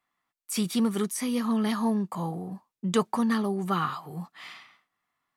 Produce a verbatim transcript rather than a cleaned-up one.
Cítím v ruce jeho lehonkou, dokonalou váhu.